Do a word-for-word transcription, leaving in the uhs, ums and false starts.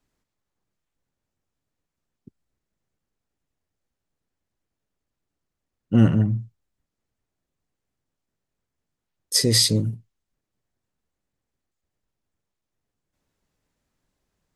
Mm, mm. Sì, sì.